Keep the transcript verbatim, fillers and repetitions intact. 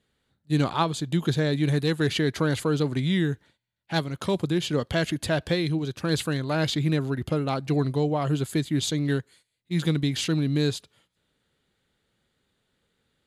You know, obviously Duke has had, you know, had their fair share of transfers over the year, having a couple this year. Patrick Tape, who was a transfer in last year, he never really played it out. Jordan Goldwire, who's a fifth-year senior, he's going to be extremely missed.